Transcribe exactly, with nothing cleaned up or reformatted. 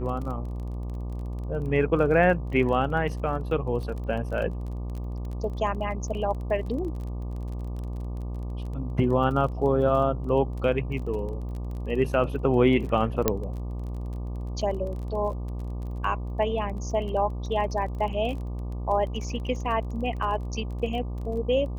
दीवाना, मेरे को लग रहा है दीवाना इसका आंसर हो सकता है शायद। तो क्या मैं आंसर लॉक कर दूं? दीवाना को यार लॉक कर ही दो, मेरे हिसाब से तो वही इसका आंसर होगा। चलो तो आपका ये आंसर लॉक किया जाता है और इसी के साथ में आप जीतते हैं पूरे